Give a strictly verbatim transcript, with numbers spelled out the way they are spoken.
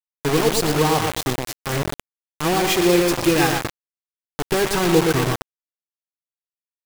I will also rob to these times. How I should like to get at it. The third time will come.